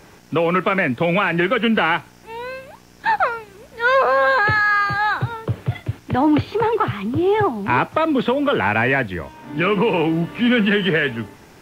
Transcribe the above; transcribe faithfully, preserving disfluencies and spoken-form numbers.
너 오늘 밤엔 동화 안 읽어준다. 너무 심한 거 아니에요? 아빠 무서운 걸 알아야죠. 여보, 웃기는 얘기 해줄게.